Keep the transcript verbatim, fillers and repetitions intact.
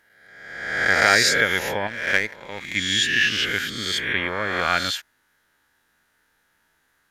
Der Geist der Reform prägt auch die mystischen Schriften des Prior Johannes